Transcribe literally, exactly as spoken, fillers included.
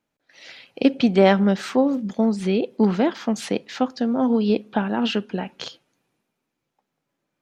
Épiderme fauve bronzé ou vert foncé, fortement rouillé par larges plaques.